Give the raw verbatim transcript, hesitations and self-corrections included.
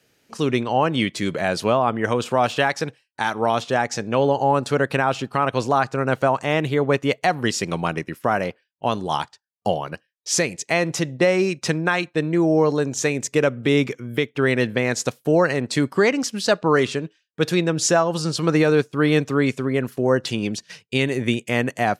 including on YouTube as well. I'm your host, Ross Jackson, at Ross Jackson Nola on Twitter, Canal Street Chronicles, Locked On N F L, and here with you every single Monday through Friday on Locked On Saints. And today, tonight, the New Orleans Saints get a big victory and advance to four and two, creating some separation between themselves and some of the other three and three, three and four teams in the N F